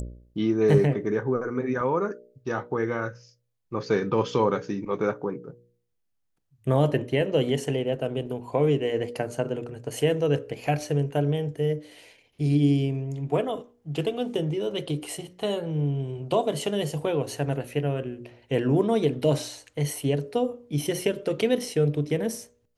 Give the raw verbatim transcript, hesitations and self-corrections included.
Y de que querías jugar media hora, ya juegas, no sé, dos horas y no te das cuenta. No, te entiendo, y esa es la idea también de un hobby, de descansar de lo que uno está haciendo, despejarse mentalmente. Y mm, bueno, yo tengo entendido de que existen dos versiones de ese juego, o sea, me refiero al el uno y el dos. ¿Es cierto? Y si es cierto, ¿qué versión tú tienes?